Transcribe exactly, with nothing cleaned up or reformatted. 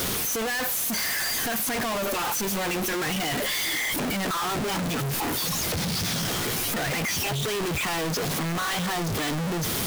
So that's, that's like all the thoughts was running through my head. And all of that makes sense. Right. Especially because my husband, who's